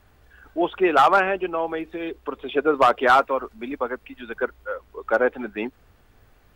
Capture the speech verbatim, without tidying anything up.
वो उसके अलावा है जो नौ मई से पुरतशद्दुद वाक़यात और मिली भगत की जो जिक्र कर रहे थे नदीम,